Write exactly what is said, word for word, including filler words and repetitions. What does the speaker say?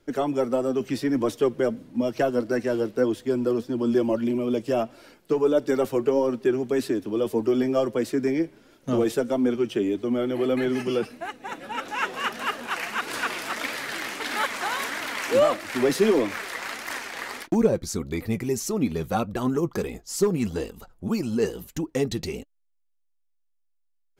काम करता था तो किसी ने बस स्टॉप पे अब क्या करता है क्या करता है उसके अंदर उसने बोल दिया मॉडलिंग में। बोला क्या? तो बोला तेरा फोटो और तेरे को पैसे। तो बोला फोटो लेंगे और पैसे देंगे। तो हाँ। वैसा काम मेरे को चाहिए। तो मैंने बोला मेरे को बोला हाँ, वैसे ही हुआ। पूरा एपिसोड देखने के लिए सोनी लिव ऐप डाउनलोड करें। Soni live, we live to entertain.